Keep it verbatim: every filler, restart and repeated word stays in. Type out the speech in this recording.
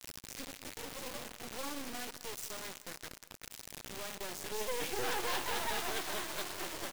One might feel sorry for her. One doesn't.